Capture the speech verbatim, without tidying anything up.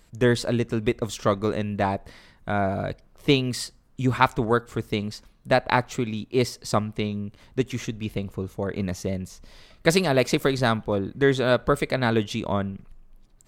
there's a little bit of struggle in that uh, things, you have to work for things that actually is something that you should be thankful for in a sense. Kasi nga, like say for example, there's a perfect analogy on